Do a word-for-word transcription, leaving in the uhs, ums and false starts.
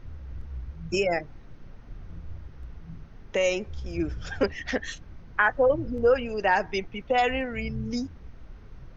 Yeah. Thank you. At home, you know, you would have been preparing really